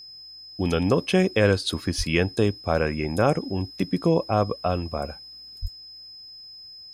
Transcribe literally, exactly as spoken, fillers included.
Una noche era suficiente para llenar un típico ab anbar.